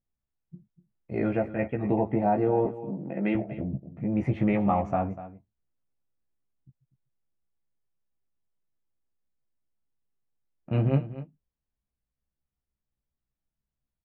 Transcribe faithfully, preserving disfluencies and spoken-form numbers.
Eu já fui aqui no do Hopi Hari, eu é meio, me senti meio mal, sabe? Uhum.